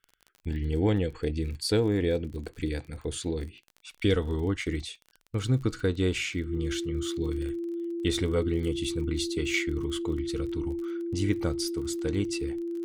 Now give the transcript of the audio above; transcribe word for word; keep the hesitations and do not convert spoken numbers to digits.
Для него необходим целый ряд благоприятных условий. В первую очередь, нужны подходящие внешние условия. Если вы оглянетесь на блестящую русскую литературу девятнадцатого столетия,